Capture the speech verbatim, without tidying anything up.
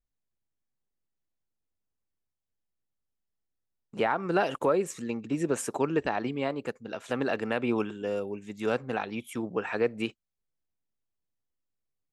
يا عم لا، كويس في الانجليزي بس كل تعليمي يعني كانت من الافلام الاجنبي وال... والفيديوهات من على اليوتيوب والحاجات دي.